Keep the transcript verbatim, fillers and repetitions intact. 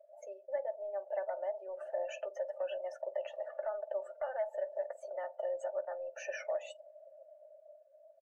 zagadnieniom prawa mediów, sztuce tworzenia skutecznych promptów oraz refleksji nad zawodami przyszłości.